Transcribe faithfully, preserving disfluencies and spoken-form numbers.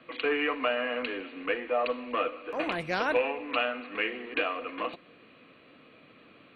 Say a man is made out of mud. Oh my God. A poor man's made out of mustard.